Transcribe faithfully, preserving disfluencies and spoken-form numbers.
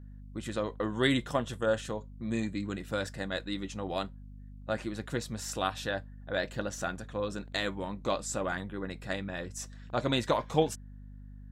which was a, a really controversial movie when it first came out, the original one. Like, it was a Christmas slasher about a killer Santa Claus, and everyone got so angry when it came out. Like, I mean, it's got a cult